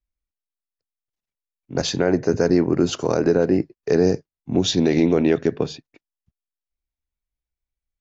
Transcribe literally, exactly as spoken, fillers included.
Nazionalitateari buruzko galderari ere muzin egingo nioke pozik.